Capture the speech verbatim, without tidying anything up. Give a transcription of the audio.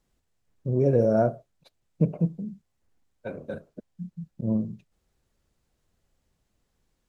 Không biết được. Ừ.